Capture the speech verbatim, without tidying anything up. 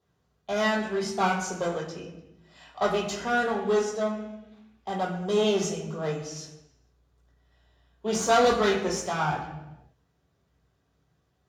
and responsibility, of eternal wisdom and amazing grace. We celebrate this God